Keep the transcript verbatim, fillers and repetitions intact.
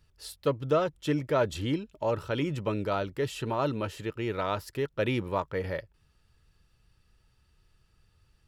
ستپدا چِلکا جھیل اور خلیج بنگال کے شمال مشرقی راس کے قریب واقع ہے۔